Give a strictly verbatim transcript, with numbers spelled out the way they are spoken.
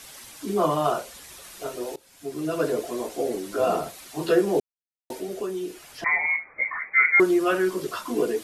今はあの僕の中ではこの本が本当にもう高校にに言われること覚悟で